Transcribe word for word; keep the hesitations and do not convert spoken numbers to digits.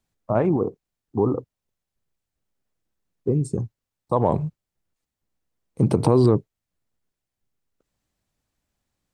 ايوه، بقول لك انسى. طبعا. انت بتهزر.